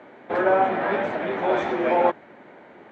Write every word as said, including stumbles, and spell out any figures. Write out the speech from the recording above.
Florida, close to the